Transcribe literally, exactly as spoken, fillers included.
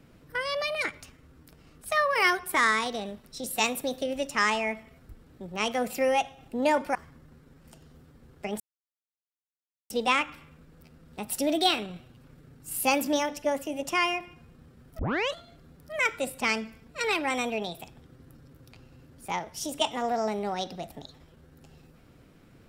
Or am I not? So we're outside, and she sends me through the tire. And I go through it, no problem. Brings me back. Let's do it again. Sends me out to go through the tire. Not this time, and I run underneath it. So she's getting a little annoyed with me.